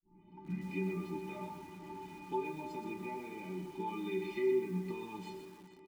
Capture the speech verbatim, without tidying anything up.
tiene resultado. Podemos aplicar alcohol gel en todos